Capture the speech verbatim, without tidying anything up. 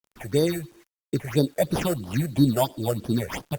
Today, it is an episode you do not want to miss. But